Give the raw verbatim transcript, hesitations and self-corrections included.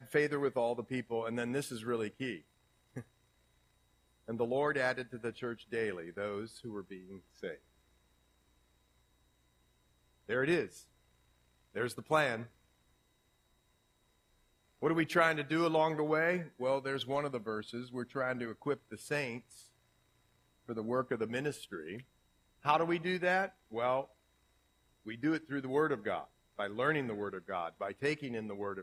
favor with all the people, and then this is really key. And the Lord added to the church daily those who were being saved. There it is. There's the plan. What are we trying to do along the way? Well, there's one of the verses. We're trying to equip the saints for the work of the ministry. How do we do that? Well, we do it through the Word of God, by learning the Word of God, by taking in the Word of